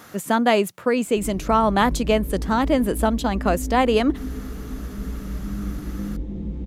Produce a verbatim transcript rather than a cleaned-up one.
The Sunday's pre-season trial match against the Titans at Sunshine Coast Stadium